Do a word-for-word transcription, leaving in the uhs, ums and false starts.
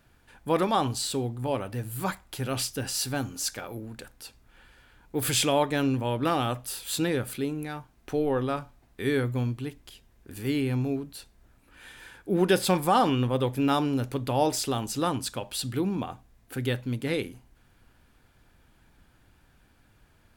vad de ansåg vara det vackraste svenska ordet. Och förslagen var bland annat snöflinga, porla, ögonblick, vemod. Ordet som vann var dock namnet på Dalslands landskapsblomma, Forget Me Gay.